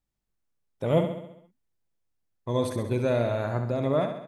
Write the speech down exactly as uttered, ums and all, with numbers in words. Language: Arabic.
تمام. خلاص لو كده هبدأ انا بقى.